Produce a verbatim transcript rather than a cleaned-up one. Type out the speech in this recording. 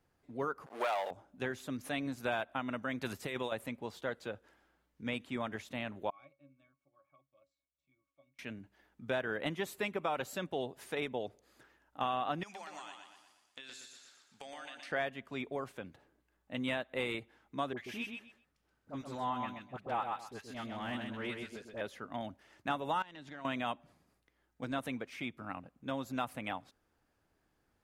work well, there's some things that I'm going to bring to the table I think will start to make you understand why and therefore help us to function better. And just think about a simple fable. Uh, a newborn lion is born and tragically orphaned, and yet a mother sheep comes along and adopts this young lion and raises it as her own. Now the lion is growing up with nothing but sheep around it, knows nothing else.